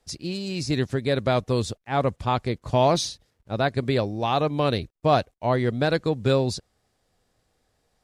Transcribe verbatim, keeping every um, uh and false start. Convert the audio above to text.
It's easy to forget about those out-of-pocket costs. Now, that could be a lot of money, but are your medical bills